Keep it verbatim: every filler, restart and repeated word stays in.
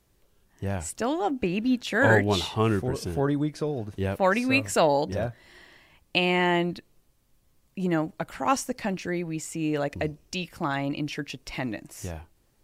Yeah. Still a baby church. Oh, one hundred percent. forty weeks old. Yeah. forty so, weeks old. Yeah. And, you know, across the country, we see like a decline in church attendance. Yeah.